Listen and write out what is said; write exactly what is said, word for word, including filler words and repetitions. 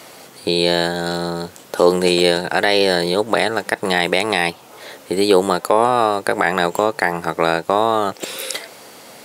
Thì uh, thường thì ở đây nhốt bẻ là cách ngày bẻ ngày. Thì ví dụ mà có các bạn nào có cần hoặc là có